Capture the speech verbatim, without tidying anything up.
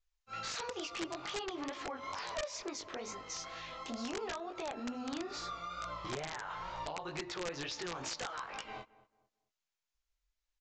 Some of these people can't even afford Christmas presents. Do you know what that means? Yeah, all the good toys are still in stock.